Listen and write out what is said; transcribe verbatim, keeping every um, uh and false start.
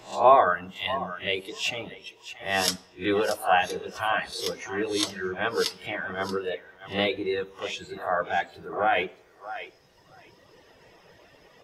R and, and make it change. And do it a flat at a time. So it's really easy to remember. If you can't remember that negative pushes the car back to the right,